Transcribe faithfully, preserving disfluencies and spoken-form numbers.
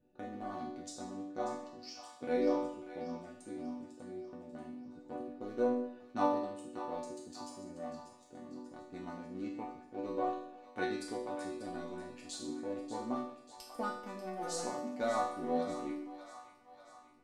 kailangan questa manca sprayò sul fenomeno qui questa mi riconosce corticoidom náhodou sú to klasické systémy v rámci systému. Tým máme vníko, podoba, predicko, pakúte, najvonejšia sú forma. Sladká, sladká,